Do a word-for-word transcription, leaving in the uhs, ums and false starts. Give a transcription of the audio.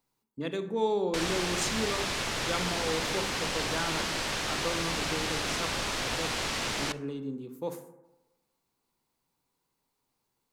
ñade goo lewu siro jamma o fof koko janata a donnoɗo jeyɗeɗe sappo e tati nder leydi ndi fof